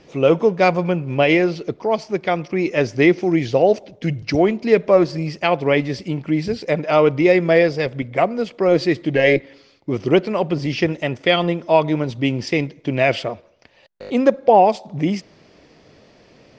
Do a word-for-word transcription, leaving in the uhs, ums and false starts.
local government mayors across the country has therefore resolved to jointly oppose these outrageous increases, and our D A mayors have begun this process today with written opposition and founding arguments being sent to NERSA. In the past, these